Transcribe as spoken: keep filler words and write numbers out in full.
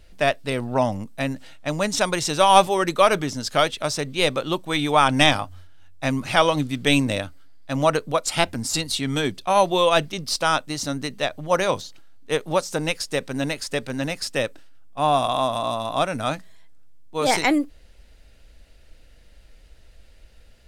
that they're wrong. And and when somebody says, oh, I've already got a business coach, I said, yeah, but look where you are now. And how long have you been there? And what what's happened since you moved? Oh, well, I did start this and did that. What else? What's the next step and the next step and the next step? Oh, I don't know. Well, yeah, see- and